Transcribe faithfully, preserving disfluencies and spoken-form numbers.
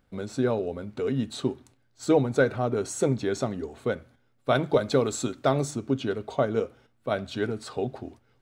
我们是要我们得益处，使我们在他的圣洁上有份。凡管教的事，当时不觉得快乐，反觉得愁苦；